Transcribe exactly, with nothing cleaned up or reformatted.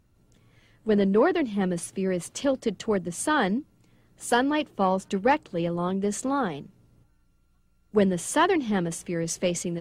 When the northern hemisphere is tilted toward the sun, sunlight falls directly along this line. When the southern hemisphere is facing the